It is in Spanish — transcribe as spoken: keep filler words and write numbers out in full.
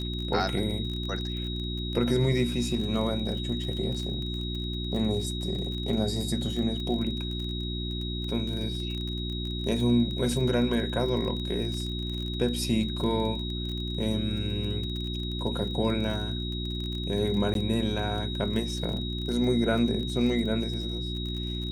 Porque, ah, porque es muy difícil no vender chucherías en, en este en las instituciones públicas. Entonces es un es un gran mercado lo que es PepsiCo, eh, Coca-Cola, eh, Marinela, Gamesa. Es muy grande, son muy grandes esas